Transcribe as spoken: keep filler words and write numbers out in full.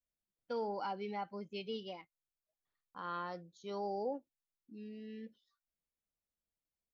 तो अभी मैं पूछती हूँ, ठीक है। आ, जो हम्म,